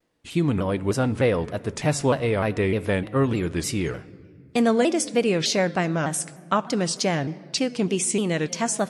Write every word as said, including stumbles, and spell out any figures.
Humanoid was unveiled at the Tesla A I Day event earlier this year. In the latest video shared by Musk, Optimus Gen two can be seen at a Tesla